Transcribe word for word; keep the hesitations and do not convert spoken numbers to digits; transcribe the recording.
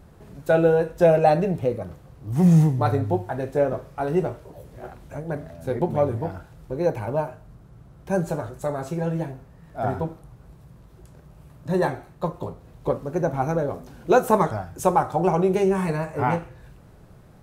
เจอเจอแลนดิ้งเพจกันมาถึงปุ๊บอาจจะเจอแบบอะไรที่แบบทั้งมันเสร็จปุ๊บพอถึงปุ๊บมันก็จะถามว่าท่านสมัครสมาชิกแล้วหรือยังถึงปุ๊บถ้ายังก็กดกดมันก็จะพาท่านไปแบบแล้วสมัครสมัครของเรานี่ง่ายๆนะไอ้นี่